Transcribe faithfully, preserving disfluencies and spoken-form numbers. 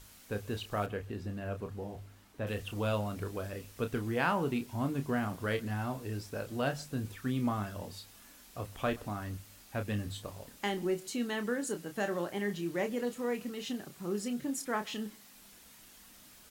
that this project is inevitable, that it's well underway. But the reality on the ground right now is that less than three miles of pipeline have been installed. And with two members of the Federal Energy Regulatory Commission opposing construction,